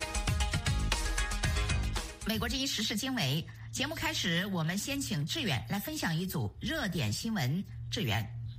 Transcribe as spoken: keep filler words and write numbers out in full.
美国之音时事经纬节目开始，我们先请志远来分享一组热点新闻。志远。